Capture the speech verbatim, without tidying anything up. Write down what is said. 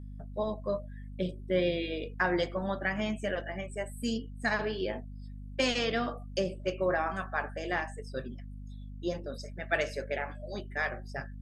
tampoco. Este, hablé con otra agencia, la otra agencia sí sabía, pero este, cobraban aparte de la asesoría. Y entonces me pareció que era muy caro, o sea,